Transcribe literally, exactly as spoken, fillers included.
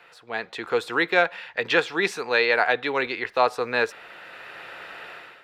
went to Costa Rica, and just recently, and I do want to get your thoughts on this,